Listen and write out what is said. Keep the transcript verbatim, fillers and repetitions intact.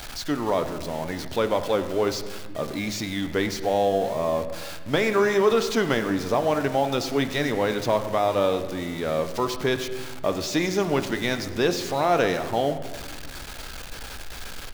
Scooter Rogers on. He's a play-by-play voice of E C U baseball. Uh, main reason, well, there's two main reasons. I wanted him on this week anyway to talk about uh, the uh, first pitch of the season, which begins this Friday at home